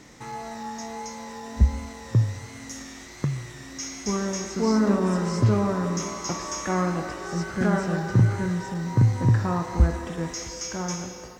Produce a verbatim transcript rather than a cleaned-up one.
Worlds of storm, storm of scarlet and crimson, crimson, the cobweb drift scarlet.